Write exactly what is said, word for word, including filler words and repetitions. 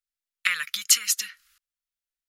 Allergiteste.